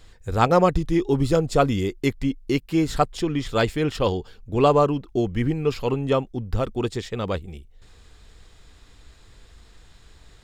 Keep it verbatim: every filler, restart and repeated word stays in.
রাঙামাটিতে অভিযান চালিয়ে একটি একে সাতচল্লিশ রাইফেলসহ গোলাবারুদ ও বিভিন্ন সরঞ্জাম উদ্ধার করেছে সেনাবাহিনী